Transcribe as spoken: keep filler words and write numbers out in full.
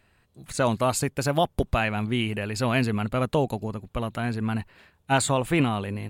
se on taas sitten se vappupäivän viihde, eli se on ensimmäinen päivä toukokuuta, kun pelataan ensimmäinen S H L-finaali, niin